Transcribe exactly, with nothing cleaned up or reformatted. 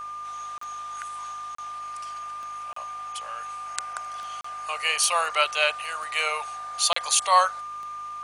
Oh, sorry. Okay, sorry about that. Here we go. Cycle start.